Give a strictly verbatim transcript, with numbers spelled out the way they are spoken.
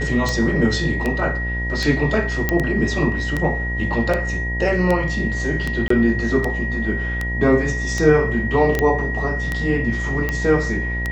Financer, oui, mais aussi les contacts. Parce que les contacts, il ne faut pas oublier, mais ça on oublie souvent. Les contacts, c'est tellement utile. C'est eux qui te donnent des, des opportunités de, d'investisseurs, de, d'endroits pour pratiquer, des fournisseurs. C'est,